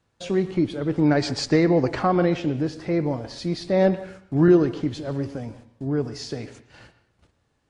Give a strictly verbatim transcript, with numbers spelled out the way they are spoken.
keeps everything nice and stable. The combination of this table and a C-stand really keeps everything really safe.